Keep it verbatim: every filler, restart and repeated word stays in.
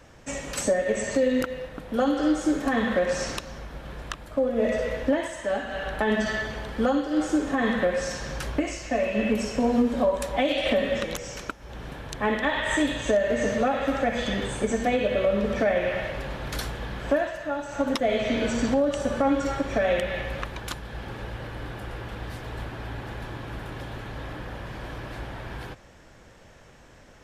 Service to London St Pancras, calling at Leicester and London St Pancras. This train is formed of eight coaches. An at-seat service of light refreshments is available on the train. First-class accommodation is towards the front of the train.